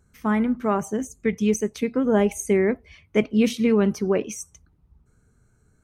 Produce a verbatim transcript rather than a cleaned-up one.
refine and process, produce a treacle-like syrup that usually went to waste.